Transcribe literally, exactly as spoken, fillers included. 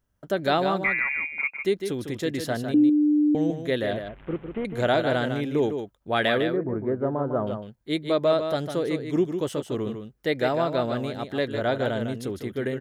आतां गांवांत प्रत्येक चवथीच्या दिसांनी पळोवंक गेल्यार प्रत्येक घराघरांनी लोक, वाड्यावयले भुरगे जमा जावन, एक बाबा तांचो एक ग्रूप कसो करून, ते गांवागांवांनी आपल्या घराघरांनी चवथीकडेन